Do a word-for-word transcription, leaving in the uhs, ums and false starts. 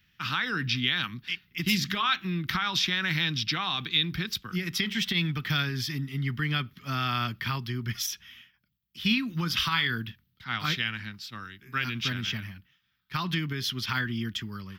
hire a G M. It, He's gotten Kyle Shanahan's job in Pittsburgh. Yeah, it's interesting because, and, and you bring up uh, Kyle Dubas. He was hired. Kyle I, Shanahan, sorry. Brendan, uh, Brendan Shanahan. Shanahan. Kyle Dubas was hired a year too early.